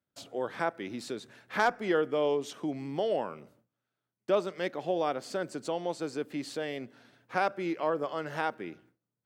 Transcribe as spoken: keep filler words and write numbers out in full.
or happy. He says, happy are those who mourn. Doesn't make a whole lot of sense. It's almost as if he's saying, happy are the unhappy.